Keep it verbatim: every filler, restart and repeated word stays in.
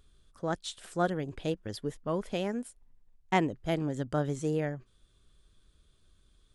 clutched fluttering papers with both hands, and the pen was above his ear.